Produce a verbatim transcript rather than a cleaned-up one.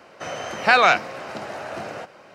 Heller.